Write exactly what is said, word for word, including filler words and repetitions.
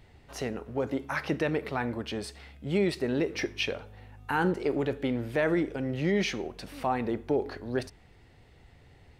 Latin were the academic languages used in literature, and it would have been very unusual to find a book written